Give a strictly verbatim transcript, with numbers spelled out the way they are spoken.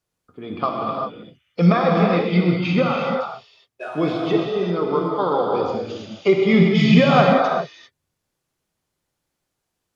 marketing company. Imagine if you just was just in the referral business. If you just